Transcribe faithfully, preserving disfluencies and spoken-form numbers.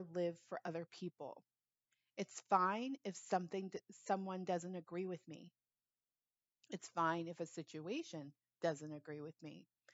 live for other people. It's fine if something, someone doesn't agree with me. It's fine if a situation doesn't agree with me.